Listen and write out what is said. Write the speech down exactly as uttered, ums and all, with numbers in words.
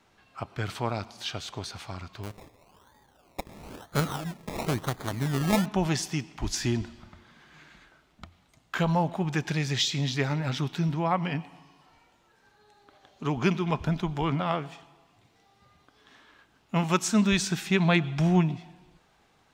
a perforat și a scos afară tot. Am uitat la mine, l-am povestit puțin că mă ocup de treizeci și cinci de ani ajutând oameni, rugându-mă pentru bolnavi, învățându-i să fie mai buni,